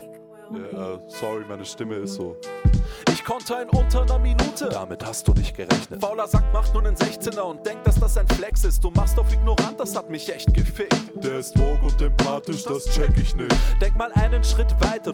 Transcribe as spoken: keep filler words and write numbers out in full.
Ja, sorry, meine Stimme ist so. Ich konnte in unter einer Minute, damit hast du nicht gerechnet. Fauler Sack macht nur einen sechzehner und denkt, dass das ein Flex ist. Du machst auf ignorant, das hat mich echt gefickt. Der ist woke und empathisch, das check ich nicht. Denk mal einen Schritt weiter.